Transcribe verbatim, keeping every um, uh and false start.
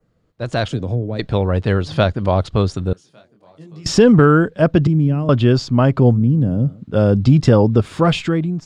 That's actually the whole white pill right there, is the fact that Vox posted this. In December, epidemiologist Michael Mina uh, detailed the frustrating